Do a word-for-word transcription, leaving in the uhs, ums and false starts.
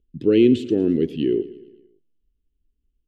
Brainstorm with you.